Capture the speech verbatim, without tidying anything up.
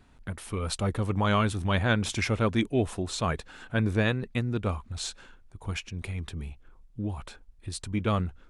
At first I covered my eyes with my hands to shut out the awful sight, and then, in the darkness, the question came to me, what is to be done?